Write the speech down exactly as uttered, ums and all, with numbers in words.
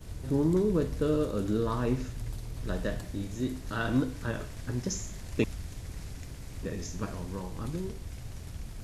don't know whether a life like that is it. I'm I I'm just thinking that is right or wrong. I mean